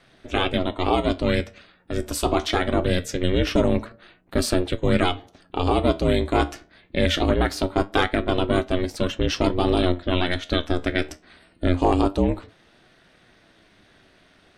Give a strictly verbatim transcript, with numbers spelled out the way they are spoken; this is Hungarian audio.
Rádiónak a hallgatóit, ez itt a Szabadság Rabjai című műsorunk. Köszöntjük újra a hallgatóinkat, és ahogy megszokhatták, ebben a börtönbiztos műsorban nagyon különleges történeteket hallhatunk.